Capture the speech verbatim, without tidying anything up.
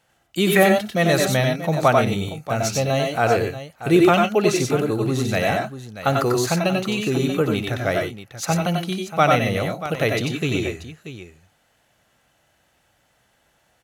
Event management कम्पानिनि दानस्लायनाय आरो refund पलिसिफोरखौ बुजिनाया आंखौ सानदांथि गैयैफोरनि थाखाय सानथांखि बानायनायाव फोथायथि होयो।